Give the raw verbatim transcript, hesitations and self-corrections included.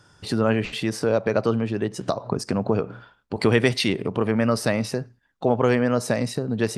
investido na justiça, eu ia pegar todos os meus direitos e tal, coisa que não ocorreu. Porque eu reverti, eu provei minha inocência, como eu provei minha inocência, no dia seguinte